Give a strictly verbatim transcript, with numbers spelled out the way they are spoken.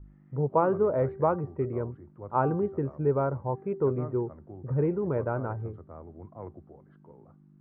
भोपाल जो ऐशबाग स्टेडियम आलमी सिलसिलेवार हॉकी टोली जो घरेलू मैदान आहे।